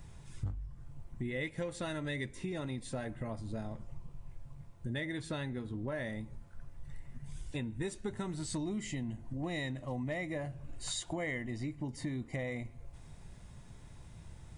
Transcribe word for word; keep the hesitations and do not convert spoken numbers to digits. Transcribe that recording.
The a cosine omega t on each side crosses out. The negative sign goes away. And this becomes a solution when omega squared is equal to k